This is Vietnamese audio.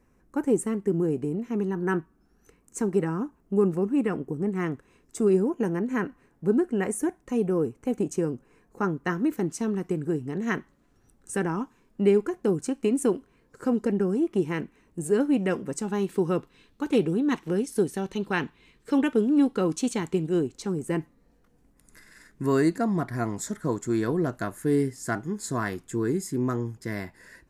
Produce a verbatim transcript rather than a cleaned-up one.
có thời gian từ mười đến hai mươi lăm năm. Trong khi đó, nguồn vốn huy động của ngân hàng chủ yếu là ngắn hạn với mức lãi suất thay đổi theo thị trường, khoảng tám mươi phần trăm là tiền gửi ngắn hạn. Do đó, nếu các tổ chức tín dụng không cân đối kỳ hạn giữa huy động và cho vay phù hợp, có thể đối mặt với rủi ro thanh khoản, không đáp ứng nhu cầu chi trả tiền gửi cho người dân. Với các mặt hàng xuất khẩu chủ yếu là cà phê, sắn, xoài, chuối, xi măng, chè,